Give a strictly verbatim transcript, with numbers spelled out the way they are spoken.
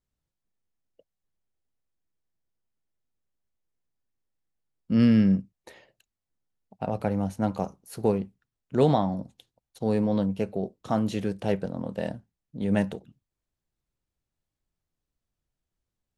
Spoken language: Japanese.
うん。あ、わかります。なんか、すごい、ロマンを、そういうものに結構感じるタイプなので、夢と。